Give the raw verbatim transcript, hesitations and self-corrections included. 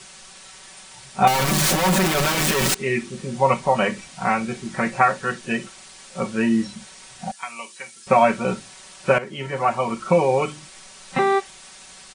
Um, one thing you'll notice is this is monophonic, and this is kind of characteristic of these analog synthesizers. So even if I hold a chord,